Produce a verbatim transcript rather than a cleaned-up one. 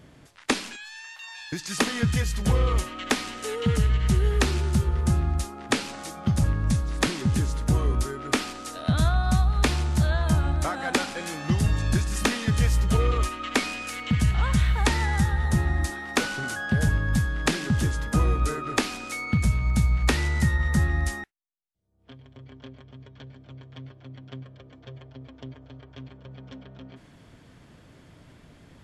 It's just me against the world. It's me against the world, baby. Oh, oh. I got nothing to lose. It's just me against the world. Oh, me against the world, baby.